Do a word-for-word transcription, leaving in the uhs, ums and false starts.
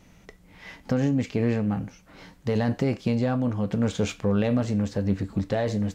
Entonces, mis queridos hermanos, delante de quien llevamos nosotros nuestros problemas y nuestras dificultades y nuestras